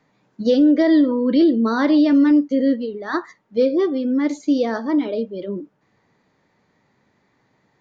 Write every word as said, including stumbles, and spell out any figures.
எங்கள் ஊரில் மாரியம்மன் திருவிழா வெகு விமரிசையாக நடைபெறும்.